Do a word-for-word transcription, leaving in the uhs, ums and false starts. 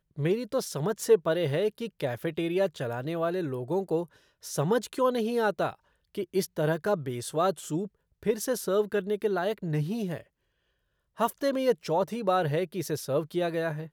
मेरी तो समझ से परे है कि कैफ़ेटेरिया चलाने वाले लोगों को समझ क्यों नहीं आता कि इस तरह का बेस्वाद सूप फिर से सर्व करने के लायक नहीं है। हफ़्ते में यह चौथी बार है कि इसे सर्व किया गया है।